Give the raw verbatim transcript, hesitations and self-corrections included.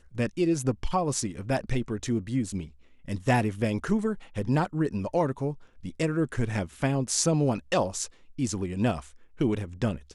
that it is the policy of that paper to abuse me, and that if Vancouver had not written the article, the editor could have found someone else easily enough who would have done it.